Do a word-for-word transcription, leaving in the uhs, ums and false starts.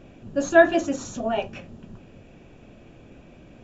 The surface is slick.